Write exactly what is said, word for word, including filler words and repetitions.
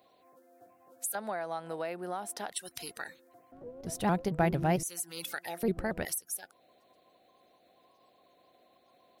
Somewhere along the way, we lost touch with paper. Distracted by devices made for every purpose except